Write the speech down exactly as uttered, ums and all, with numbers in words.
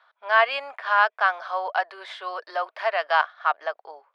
ꯉꯥꯔꯤꯟꯈꯥ ꯀꯥꯡꯍꯧ ꯑꯗꯨꯁꯨ ꯂꯧꯊꯔꯒ ꯍꯥꯞꯂꯛꯎ꯫